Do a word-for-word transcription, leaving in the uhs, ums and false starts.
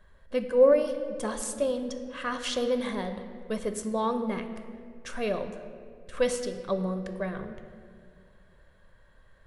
The gory, dust-stained, half-shaven head, with its long neck, trailed, twisting along the ground.